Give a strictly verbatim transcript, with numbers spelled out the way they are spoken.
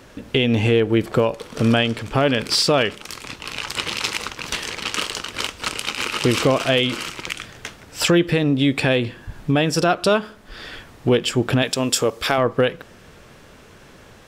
In here we've got the main components. So we've got a three pin U K mains adapter, which will connect onto a power brick